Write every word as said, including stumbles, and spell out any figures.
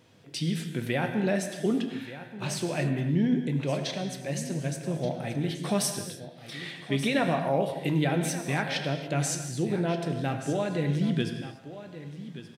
tief bewerten lässt und was so ein Menü in Deutschlands bestem Restaurant eigentlich kostet. Wir gehen aber auch in Jans Werkstatt, das sogenannte Labor der Liebe.